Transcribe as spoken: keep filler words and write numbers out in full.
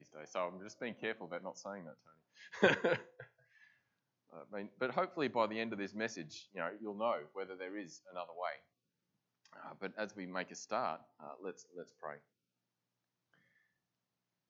these days. So I'm just being careful about not saying that, Tony. I mean, but hopefully by the end of this message, you know, you'll know whether there is another way. Uh, but as we make a start, uh, let's let's pray.